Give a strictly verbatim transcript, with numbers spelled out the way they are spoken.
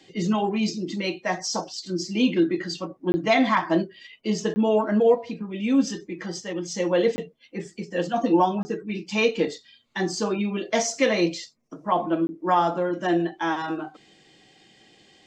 is no reason to make that substance legal, because what will then happen is that more and more people will use it, because they will say, well, if it, if, if there's nothing wrong with it, we'll take it. And so you will escalate the problem rather than um,